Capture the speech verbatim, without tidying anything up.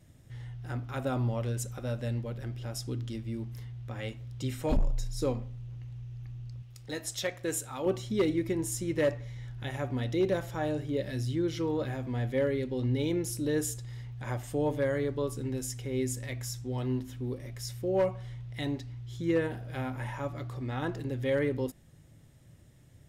um, other models other than what M Plus would give you by default. So let's check this out. Here you can see that I have my data file here as usual. I have my variable names list. I have four variables in this case, x one through x four, and here uh, I have a command in the variable